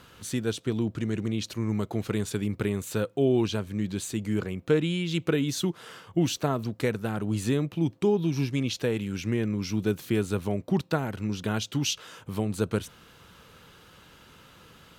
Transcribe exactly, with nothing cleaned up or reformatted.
Cedas pelo primeiro-ministro numa conferência de imprensa hoje à Avenue de Ségur em Paris, e para isso o Estado quer dar o exemplo. Todos os ministérios, menos o da Defesa, vão cortar nos gastos, vão desaparecer.